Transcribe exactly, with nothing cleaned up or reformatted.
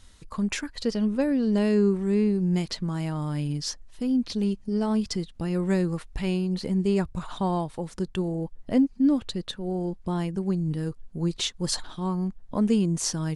A contracted and very low room met my eyes, faintly lighted by a row of panes in the upper half of the door, and not at all by the window, which was hung on the inside